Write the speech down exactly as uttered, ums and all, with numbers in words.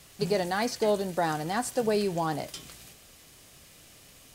to get a nice golden brown, and that's the way you want it.